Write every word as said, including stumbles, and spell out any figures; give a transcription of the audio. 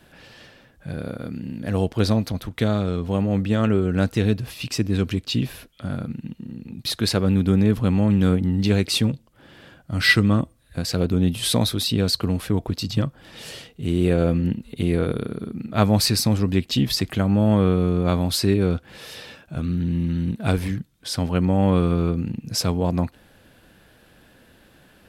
Euh, elle représente en tout cas euh, vraiment bien le, l'intérêt de fixer des objectifs, euh, puisque ça va nous donner vraiment une, une direction, un chemin, euh, ça va donner du sens aussi à ce que l'on fait au quotidien. Et, euh, et euh, avancer sans objectif, c'est clairement euh, avancer euh, euh, à vue, sans vraiment euh, savoir dans